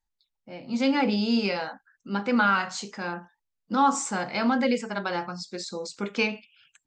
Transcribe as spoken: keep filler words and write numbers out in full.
é, engenharia, matemática. Nossa, é uma delícia trabalhar com essas pessoas, porque